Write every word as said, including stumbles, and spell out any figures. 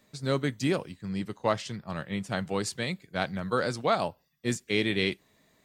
It's no big deal. You can leave a question on our Anytime Voice Bank. That number as well is eight eight eight,